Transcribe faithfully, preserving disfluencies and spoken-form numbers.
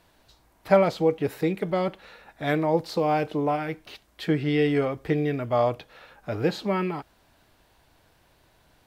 Tell us what you think about, and also I'd like to hear your opinion about uh, this one.